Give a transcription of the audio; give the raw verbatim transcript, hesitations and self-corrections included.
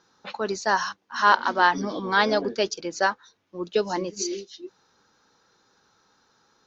kuko rizaha abantu umwanya wo gutekereza mu buryo buhanitse